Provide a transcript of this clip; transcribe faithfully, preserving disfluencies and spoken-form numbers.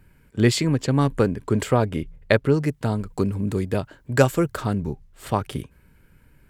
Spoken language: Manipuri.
ꯂꯤꯁꯤꯡ ꯑꯃ ꯆꯃꯥꯄꯟ ꯀꯨꯟꯊ꯭ꯔꯥꯒꯤ ꯑꯦꯄ꯭ꯔꯤꯜꯒꯤ ꯇꯥꯡ ꯀꯨꯟꯍꯨꯝꯗꯣꯏꯗ ꯒꯐꯔ ꯈꯥꯟꯕꯨ ꯐꯥꯈꯤ꯫